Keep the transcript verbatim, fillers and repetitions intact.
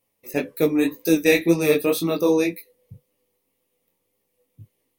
heb gymryd dyddiau gwyliau dros y Nadolig?